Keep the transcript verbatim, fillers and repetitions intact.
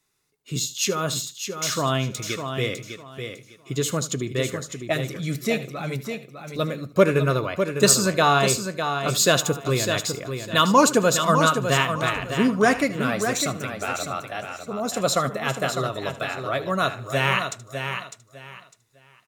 He's just, just trying to get big. To get big. He just wants to be bigger. To be and bigger. you think, and I mean, think, I mean, let me put it another way. It another this, is a guy this is a guy obsessed with bleonexia. Now, most of us now, are not of us that are bad. That we recognize, we recognize there's something bad about, about that. But most of us aren't at that level of bad, right? We're not that, that, that.